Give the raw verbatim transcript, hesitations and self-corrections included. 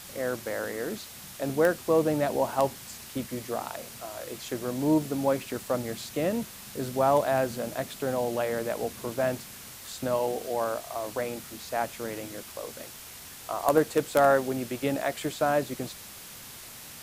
air barriers, and wear clothing that will help keep you dry. Uh, it should remove the moisture from your skin, as well as an external layer that will prevent snow or uh, rain from saturating your clothing. Uh, other tips are, when you begin exercise, you can